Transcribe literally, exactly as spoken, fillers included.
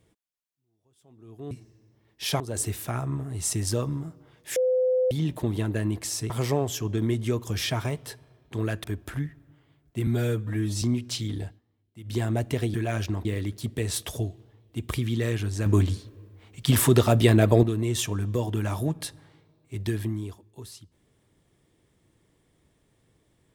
Nous ressemblerons chacun à ces femmes et ces hommes, ville qu'on vient d'annexer, argent sur de médiocres charrettes dont la ne peut plus, des meubles inutiles, des biens matériels de l'âge et qui pèsent trop, des privilèges abolis, et qu'il faudra bien abandonner sur le bord de la route et devenir aussi